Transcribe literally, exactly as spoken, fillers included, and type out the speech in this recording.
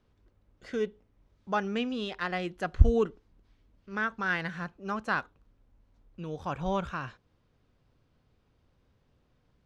คือบอลไม่มีอะไรจะพูดมากมายนะคะ นอกจากหนูขอโทษค่ะ